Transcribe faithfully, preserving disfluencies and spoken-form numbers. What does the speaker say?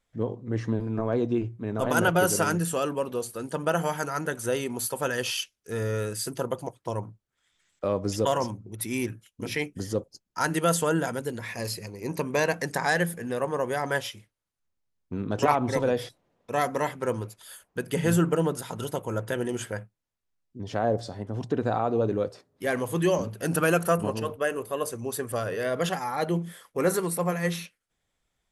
ب- مش من النوعيه دي، من طب النوعيه انا المركزه بس عندي لان. سؤال برضه يا اسطى، انت امبارح واحد عندك زي مصطفى العش آه، سنتر باك محترم، اه بالظبط. محترم وتقيل ماشي. بالظبط. عندي بقى سؤال لعماد النحاس، يعني انت امبارح انت عارف ان رامي ربيعه ماشي، ما راح تلعب مصطفى العش. بيراميدز، راح راح بيراميدز، بتجهزه البيراميدز حضرتك ولا بتعمل ايه؟ مش فاهم. مش عارف صحيح، المفروض تقعدوا بقى دلوقتي. يعني المفروض يقعد، انت باقي لك ثلاث ماتشات المفروض. باين وتخلص الموسم، فيا باشا قعده ونزل مصطفى العش.